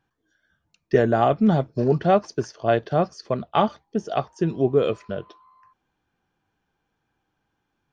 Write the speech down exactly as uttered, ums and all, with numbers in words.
Der Laden hat montags bis freitags von acht bis achtzehn Uhr geöffnet.